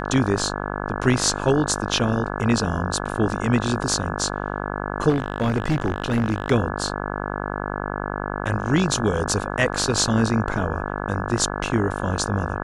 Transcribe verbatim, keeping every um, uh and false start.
do this, the priest holds the child in his arms before the images of the saints, called by the people plainly gods, and reads words of exercising power, and this purifies the mother.